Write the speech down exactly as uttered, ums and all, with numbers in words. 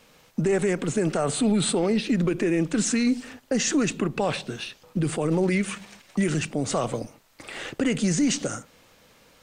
Devem apresentar soluções e debater entre si as suas propostas, de forma livre e responsável. Para que exista